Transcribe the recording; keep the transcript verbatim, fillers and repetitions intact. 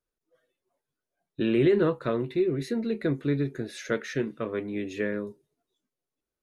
Leelenau County recently completed construction of a new jail.